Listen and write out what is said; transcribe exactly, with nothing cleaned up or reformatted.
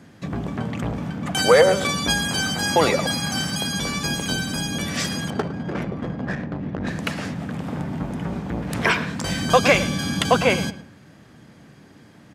Where's Julio? Okay, okay.